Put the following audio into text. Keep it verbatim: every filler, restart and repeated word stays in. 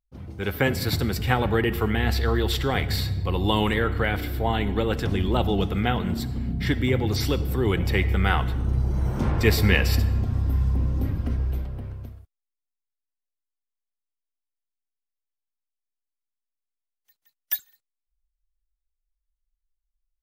The defense system is calibrated for mass aerial strikes, but a lone aircraft flying relatively level with the mountains should be able to slip through and take them out. Dismissed.